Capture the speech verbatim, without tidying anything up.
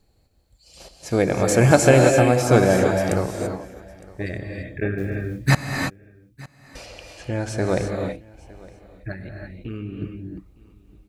すごいね。まあ、それはそれが楽しそうでありますけど。えー、うん。それはすごい。はい。うん。